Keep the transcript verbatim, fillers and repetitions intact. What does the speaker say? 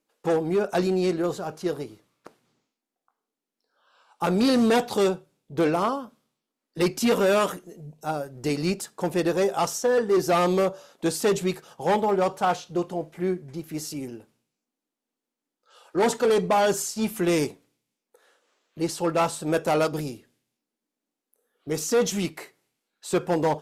pour mieux aligner leurs artilleries. À mille mètres de là, les tireurs euh, d'élite confédérés harcèlent les armes de Sedgwick, rendant leur tâche d'autant plus difficile. Lorsque les balles sifflaient, les soldats se mettent à l'abri. Mais Sedgwick, cependant,